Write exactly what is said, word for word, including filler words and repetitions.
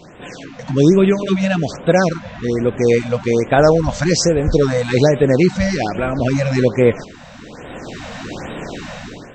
Como digo yo, uno viene a mostrar eh, lo que lo que cada uno ofrece dentro de la isla de Tenerife. Hablábamos ayer de lo que